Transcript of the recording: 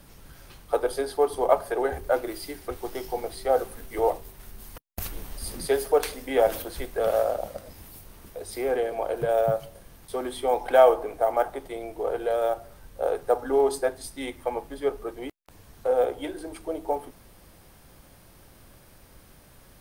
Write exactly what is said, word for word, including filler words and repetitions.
خاطر سيلز فورس هو اكثر واحد اجريسيف في الكوتي كوميرسيال وفي البيوع. سيلز فورس يبيع لسوسيتي سي ار ام والا سوليسيون كلاود نتاع ماركتينغ والا تابلو ستاتستيك، فما بليزيور برودوي يلزم شكون يكون في